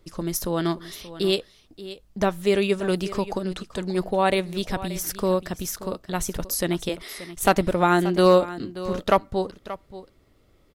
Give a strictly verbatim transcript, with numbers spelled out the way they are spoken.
di come sono, e E davvero io ve lo dico con tutto il mio cuore, vi capisco, capisco la situazione che state provando. Purtroppo